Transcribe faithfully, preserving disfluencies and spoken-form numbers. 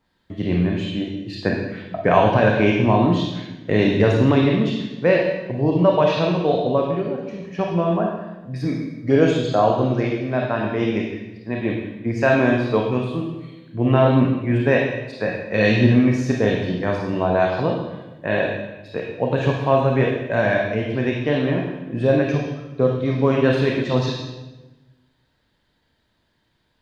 Gireyim demiş. Bir, işte, bir altı aylık eğitim almış. Eee, yazılıma girmiş ve bunda başarılı da olabiliyorlar. Çünkü çok normal. Bizim görüyorsun işte aldığımız eğitimler de hani belli. İşte ne bileyim bilgisayar mühendisliği okuyorsun. Bunların yüzde işte eee, yirmisi belki yazılımla alakalı. Eee, işte o da çok fazla bir eee, eğitime denk gelmiyor. Üzerine çok dört yıl boyunca sürekli çalışıp